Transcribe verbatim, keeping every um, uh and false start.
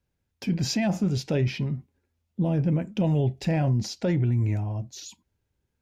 To the south of the station lie the Macdonald Town stabling yards.